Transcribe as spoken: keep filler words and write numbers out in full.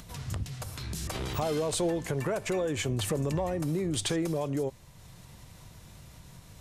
Hi Russell, congratulations from the Nine News team on your